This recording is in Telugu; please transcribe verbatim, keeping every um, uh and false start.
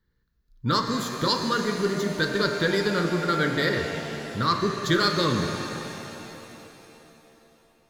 నాకు స్టాక్ మార్కెట్ గురించి పెద్దగా తెలియదని అనుకుంటున్నావంటే నాకు చిరాగ్గా ఉంది.